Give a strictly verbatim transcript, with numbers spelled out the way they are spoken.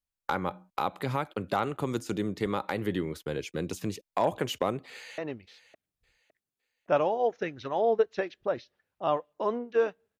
einmal abgehakt und dann kommen wir zu dem Thema Einwilligungsmanagement. Das finde ich auch ganz spannend. Enemies. That all things and all that takes place are under